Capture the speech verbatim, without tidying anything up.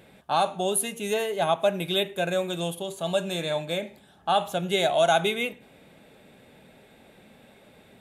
आप बहुत सी चीज़ें यहाँ पर निगलेक्ट कर रहे होंगे दोस्तों, समझ नहीं रहे होंगे, आप समझिए। और अभी भी